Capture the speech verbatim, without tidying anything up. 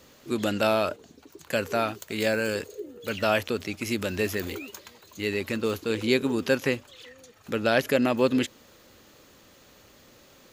कोई बंदा करता कि यार बर्दाश्त होती किसी बंदे से भी। ये देखें दोस्तों, ये कबूतर थे, बर्दाश्त करना बहुत मुश्किल।